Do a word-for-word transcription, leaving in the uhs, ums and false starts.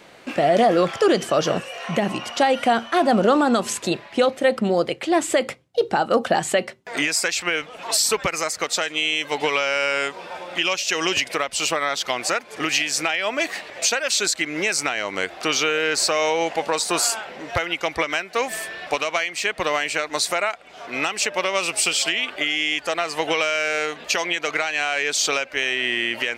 P R L u, który tworzą Dawid Czajka, Adam Romanowski, Piotrek Młody Klasek i Paweł Klasek. Jesteśmy super zaskoczeni w ogóle ilością ludzi, która przyszła na nasz koncert. Ludzi znajomych, przede wszystkim nieznajomych, którzy są po prostu pełni komplementów. Podoba im się, podoba im się atmosfera. Nam się podoba, że przyszli i to nas w ogóle ciągnie do grania jeszcze lepiej i więcej.